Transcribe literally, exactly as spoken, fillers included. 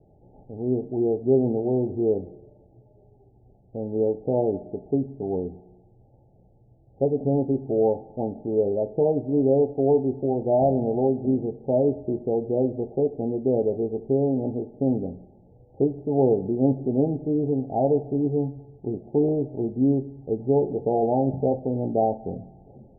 And we, we are given the Word here, and we are charged to preach the Word. Second Timothy four, one through eight. I charge you therefore before God and the Lord Jesus Christ, who shall judge the quick and the dead at his appearing in his kingdom. Preach the Word. Be instant in season, out of season. Reprove, rebuke, exhort with all long suffering and doctrine.